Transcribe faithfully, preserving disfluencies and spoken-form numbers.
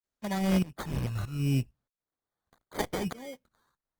I don't